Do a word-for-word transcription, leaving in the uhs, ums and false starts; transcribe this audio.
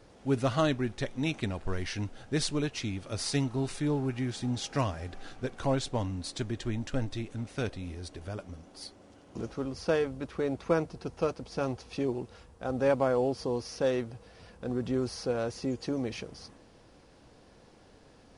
With the hybrid technique in operation, this will achieve a single fuel-reducing stride that corresponds to between twenty and thirty years' developments. It will save between twenty to thirty percent fuel and thereby also save and reduce uh, C O two emissions.